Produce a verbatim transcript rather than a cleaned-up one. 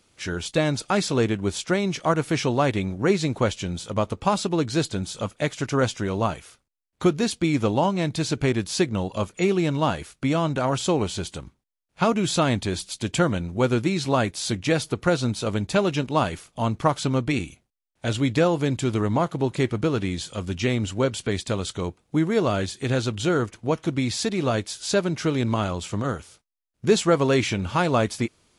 stands isolated with strange artificial lighting, raising questions about the possible existence of extraterrestrial life. Could this be the long-anticipated signal of alien life beyond our solar system? How do scientists determine whether these lights suggest the presence of intelligent life on Proxima b? As we delve into the remarkable capabilities of the James Webb Space Telescope, we realize it has observed what could be city lights seven trillion miles from Earth. This revelation highlights the